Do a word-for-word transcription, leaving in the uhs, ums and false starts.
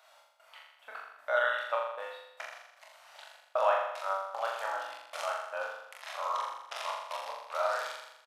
Took batteries, couple days. I like, uh, only cameras you can like that, or, uh, on batteries.